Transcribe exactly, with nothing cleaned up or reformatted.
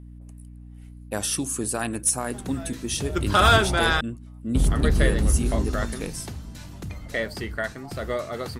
Er schuf für seine Zeit untypische, in Angestellten, nicht idealisierende Porträts. K F C Krakens. I got I got some